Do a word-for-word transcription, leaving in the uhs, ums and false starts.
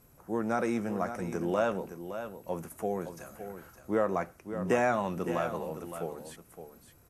We're not even We're like not in the level, the level of the forest down here. We are like we are down like the down level of the forest.